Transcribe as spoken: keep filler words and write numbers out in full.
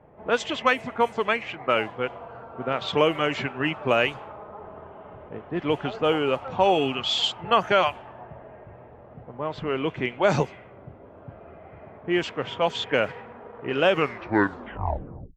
Let's just wait for confirmation though, but with that slow motion replay, it did look as though the pole just snuck up. And whilst we were looking, well, Piotr Grosowska, eleven twenty.